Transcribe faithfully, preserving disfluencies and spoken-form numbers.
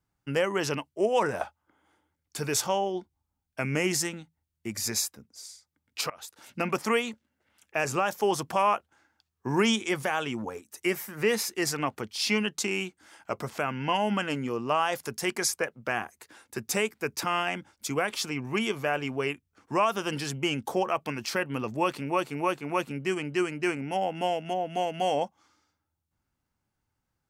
There is an order to this whole amazing existence. Trust. Number three, as life falls apart, reevaluate. If this is an opportunity, a profound moment in your life to take a step back, to take the time to actually reevaluate rather than just being caught up on the treadmill of working, working, working, working, doing, doing, doing, more, more, more, more, more,